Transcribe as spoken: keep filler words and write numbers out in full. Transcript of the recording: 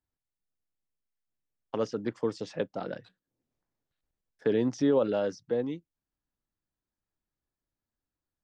خلاص اديك فرصة، صعبت عليا. فرنسي ولا اسباني؟